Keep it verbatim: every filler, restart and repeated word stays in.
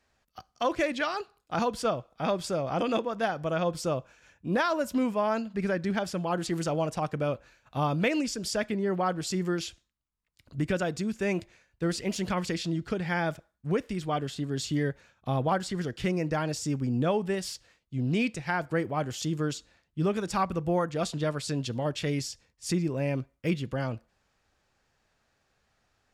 Okay, John. I hope so. I hope so. I don't know about that, but I hope so. Now let's move on because I do have some wide receivers I want to talk about, uh, mainly some second-year wide receivers, because I do think there's an interesting conversation you could have with these wide receivers here. Uh, wide receivers are king in Dynasty. We know this. You need to have great wide receivers. You look at the top of the board, Justin Jefferson, Jamar Chase, CeeDee Lamb, A J Brown.